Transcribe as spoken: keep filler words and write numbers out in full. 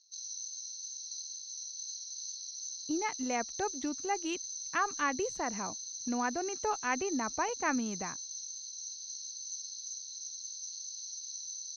ᱤᱧᱟᱹᱜ ᱞᱮᱯᱴᱚᱯ ᱡᱩᱛ ᱞᱟᱹᱜᱤᱫ ᱟᱢ ᱟᱹᱰᱤ ᱥᱟᱨᱦᱟᱣ ᱾ ᱱᱚᱶᱟ ᱫᱚ ᱱᱤᱛᱚᱜ ᱟᱹᱰᱤ ᱱᱟᱯᱟᱭᱮ ᱠᱟᱹᱢᱤ ᱮᱫᱟ ᱾